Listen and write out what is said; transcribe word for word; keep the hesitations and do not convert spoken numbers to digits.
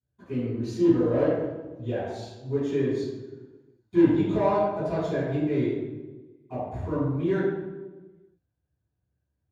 The receiver, right? Yes, which is dude, he caught a touchdown. He made a premier